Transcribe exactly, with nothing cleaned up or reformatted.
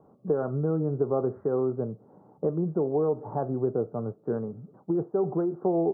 There are millions of other shows, and it means the world to have you with us on this journey. We are so grateful